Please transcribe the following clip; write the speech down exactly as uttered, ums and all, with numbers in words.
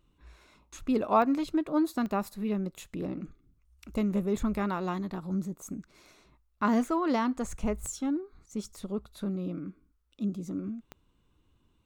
Spiel ordentlich mit uns, dann darfst du wieder mitspielen. Denn wer will schon gerne alleine da rumsitzen? Also lernt das Kätzchen, sich zurückzunehmen in diesem